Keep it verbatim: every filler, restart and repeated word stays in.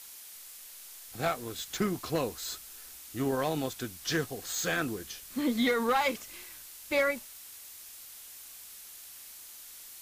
That was too close. You were almost a Jill sandwich. You're right. Very